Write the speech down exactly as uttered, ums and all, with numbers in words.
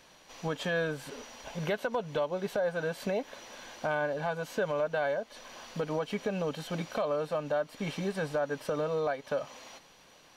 which is, it gets about double the size of this snake, and it has a similar diet, but what you can notice with the colors on that species is that it's a little lighter.